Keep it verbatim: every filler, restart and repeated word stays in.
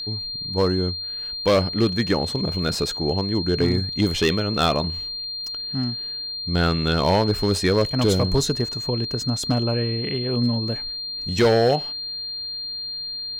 var ju bara Ludvig Jansson med från S S K. Han gjorde det mm. i och för sig med den äran. Mm. Men ja, vi får väl se vart... Det kan också vara positivt att få lite såna smällar i, i ung ålder. Ja.